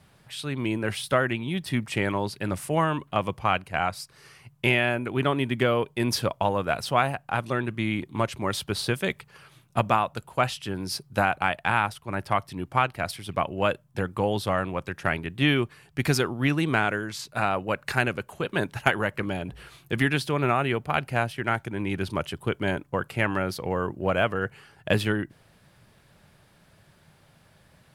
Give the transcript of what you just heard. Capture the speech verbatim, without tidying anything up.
actually mean they're starting YouTube channels in the form of a podcast. And we don't need to go into all of that. So I, I've learned to be much more specific about the questions that I ask when I talk to new podcasters about what their goals are and what they're trying to do, because it really matters uh, what kind of equipment that I recommend. If you're just doing an audio podcast, you're not going to need as much equipment or cameras or whatever as you're